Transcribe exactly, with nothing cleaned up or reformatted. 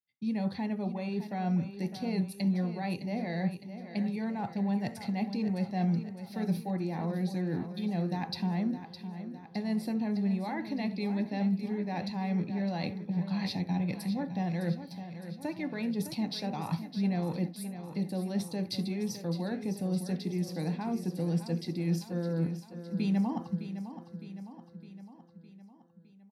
you know, kind of away from the kids and you're right there and you're not the one that's connecting with them for the forty hours or, you know, that time. And then sometimes when you are connecting with them through that time, you're like, oh gosh, I got to get some work done. Or it's like your brain just can't shut off. You know, it's, it's a list of to-dos for work. It's a list of to-dos for the house. It's a list of to-dos for being a mom.